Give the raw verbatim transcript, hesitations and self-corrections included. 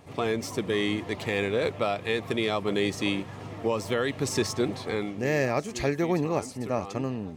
plans to be the candidate, but Anthony Albanese was very persistent and 네, 아주 잘 되고 있는 것 같습니다. 저는